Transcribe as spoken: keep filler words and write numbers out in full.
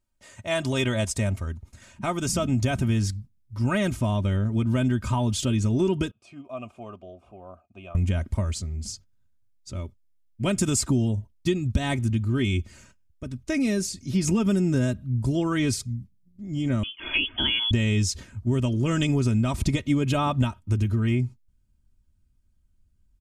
and later at Stanford. However, the sudden death of his grandfather would render college studies a little bit too unaffordable for the young Jack Parsons. So, went to the school, didn't bag the degree, but the thing is, he's living in that glorious, you know, days where the learning was enough to get you a job, not the degree.